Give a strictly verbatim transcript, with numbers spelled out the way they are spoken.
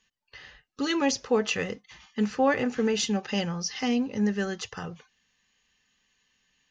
Bloomer's portrait and four informational panels hang in the village pub.